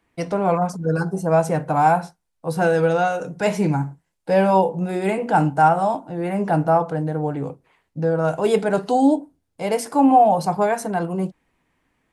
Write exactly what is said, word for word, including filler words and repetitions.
que todo el balón hacia adelante y se va hacia atrás. O sea, de verdad, pésima. Pero me hubiera encantado, me hubiera encantado aprender voleibol. De verdad. Oye, pero tú eres como, o sea, juegas en algún equipo.